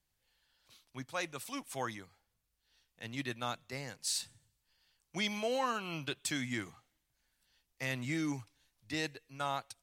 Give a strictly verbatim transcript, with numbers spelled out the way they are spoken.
We played the flute for you, and you did not dance. We mourned to you, and you did not